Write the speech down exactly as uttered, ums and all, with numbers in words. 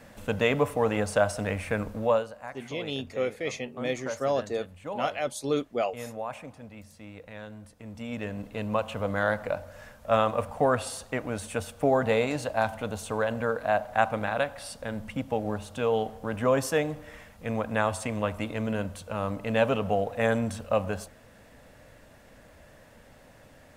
The day before the assassination was actually the Gini coefficient measures relative, not absolute wealth. In Washington, D C, and indeed in, in much of America. Um, of course, it was just four days after the surrender at Appomattox, and people were still rejoicing in what now seemed like the imminent, um, inevitable end of this.